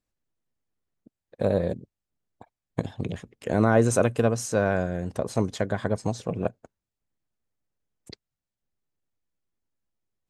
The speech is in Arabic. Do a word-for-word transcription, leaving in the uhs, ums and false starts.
آه، الله يخليك. انا عايز اسالك كده بس، آه، انت اصلا بتشجع حاجه في مصر ولا لا؟